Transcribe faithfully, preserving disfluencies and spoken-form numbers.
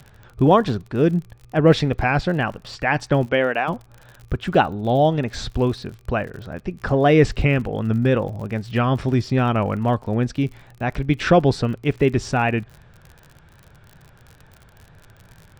who aren't just good at rushing the passer. Now, the stats don't bear it out, but you got long and explosive players. I think Calais Campbell in the middle against John Feliciano and Mark Lewinsky, that could be troublesome if they decided